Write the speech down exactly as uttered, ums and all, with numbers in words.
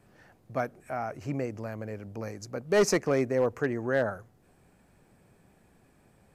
but uh, he made laminated blades. But basically, they were pretty rare.